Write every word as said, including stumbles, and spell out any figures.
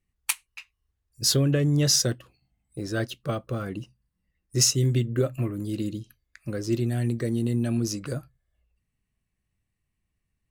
Ensonda nnya ssatu eza kipaapaali zisimbiddwa mu lunyiriri nga zirinaaniganye ne Namuziga